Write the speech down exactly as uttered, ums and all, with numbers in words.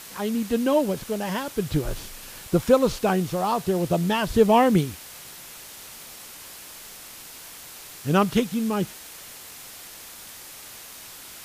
I need to know what's going to happen to us. The Philistines are out there with a massive army. And I'm taking my